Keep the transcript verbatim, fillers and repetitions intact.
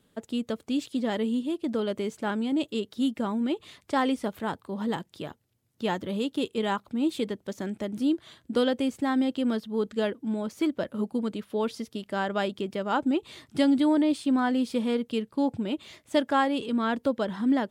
की तफ्तीश की जा रही है कि दौलत इस्लामिया ने एक ही गांव में चालीस अफराद को हलाक किया। याद रहे कि इराक में शिदत पसंद तंजीम दौलत इस्लामिया के मजबूत गढ़ मोसिल पर हुकूमती फोर्सेस की कार्रवाई के जवाब में जंगजुओं ने शिमाली शहर किरकुक में सरकारी इमारतों पर हमला